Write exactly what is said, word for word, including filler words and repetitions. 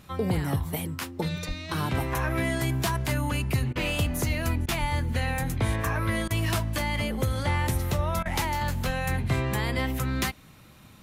ohne Wenn und Aber.